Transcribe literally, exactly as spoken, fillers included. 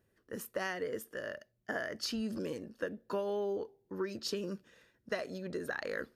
the status, the uh, achievement, the goal reaching that you desire.